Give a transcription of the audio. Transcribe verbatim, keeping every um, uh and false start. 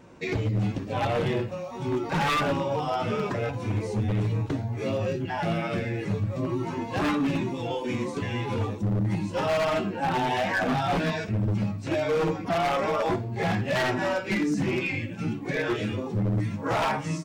Without you, I don't wanna have to say goodnight. Now before we say the sunlight, tomorrow can never be seen. Will you rock?